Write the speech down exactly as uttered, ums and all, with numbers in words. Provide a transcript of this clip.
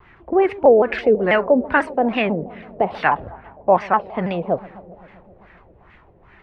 Gwydd bod rhywle o gwmpas fan hyn bellach, os all hynny helpu.